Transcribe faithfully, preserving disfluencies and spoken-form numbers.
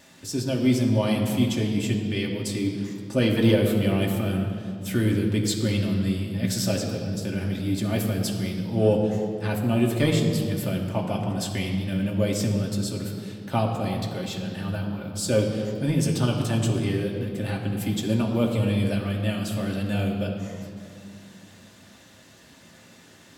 There's no reason why in future you shouldn't be able to play video from your iPhone through the big screen on the exercise equipment instead of having to use your iPhone screen, or have notifications from your phone pop up on the screen, you know, in a way similar to sort of CarPlay integration and how that works. So I think there's a ton of potential here that, that can happen in the future. They're not working on any of that right now as far as I know, but